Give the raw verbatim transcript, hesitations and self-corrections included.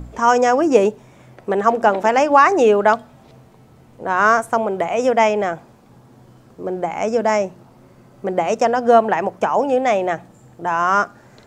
thôi nha quý vị. Mình không cần phải lấy quá nhiều đâu. Đó, xong mình để vô đây nè. Mình để vô đây. Mình để cho nó gom lại một chỗ như thế này nè. Đó.